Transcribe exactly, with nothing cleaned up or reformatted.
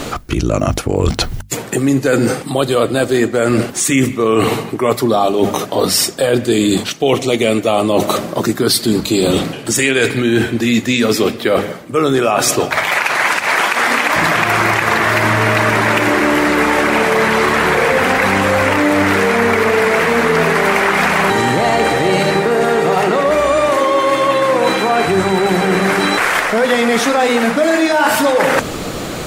pillanat volt. Én minden magyar nevében szívből gratulálok az erdélyi sportlegendának, aki köztünk él. Az életmű díj díjazottja, Bölöni László. Hölgyeim és uraim, Bölöni László!